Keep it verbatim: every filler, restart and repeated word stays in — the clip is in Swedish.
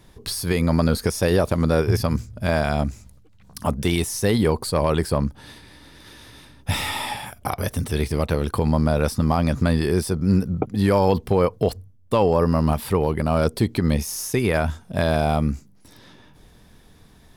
uppsving, om man nu ska säga att, ja, men det, liksom, eh, att det i sig också har liksom, jag vet inte riktigt vart jag vill komma med resonemanget, men jag har hållit på i åtta år med de här frågorna och jag tycker mig se eh,